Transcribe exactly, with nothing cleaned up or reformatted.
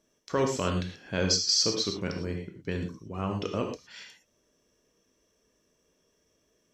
Profund has subsequently been wound up